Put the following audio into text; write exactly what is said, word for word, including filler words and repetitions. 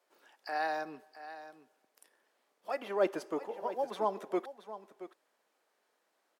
Um, um, why did you write this book? What, what was wrong with the book? What was wrong with the book?